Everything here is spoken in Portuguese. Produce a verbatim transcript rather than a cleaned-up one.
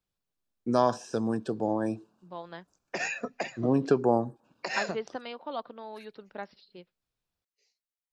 Nossa, muito bom, hein. Bom, né. Muito bom. Às vezes também eu coloco no YouTube pra assistir.